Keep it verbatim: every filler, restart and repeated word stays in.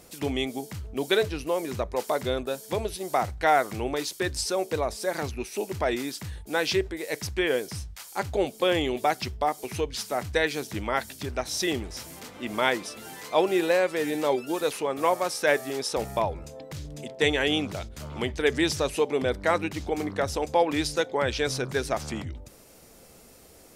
Domingo, no Grandes Nomes da Propaganda, vamos embarcar numa expedição pelas serras do sul do país na Jeep Experience. Acompanhe um bate-papo sobre estratégias de marketing da Siemens. E mais, a Unilever inaugura sua nova sede em São Paulo. E tem ainda uma entrevista sobre o mercado de comunicação paulista com a agência Desafio.